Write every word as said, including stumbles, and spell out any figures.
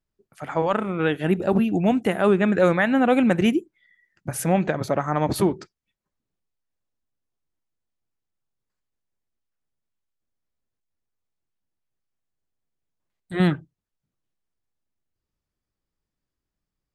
فالحوار غريب قوي وممتع قوي، جامد قوي، مع ان انا راجل مدريدي، بس ممتع بصراحه، انا مبسوط. امم.